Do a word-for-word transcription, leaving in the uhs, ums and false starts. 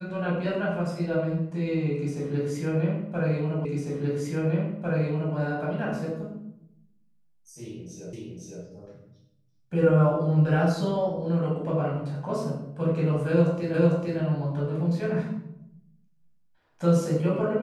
una pierna fácilmente que se flexione para que uno, que se flexione para que uno pueda caminar, ¿cierto? Pero un brazo uno lo ocupa para muchas cosas, porque los dedos, tienen- dedos tienen un montón de funciones. Entonces yo por lo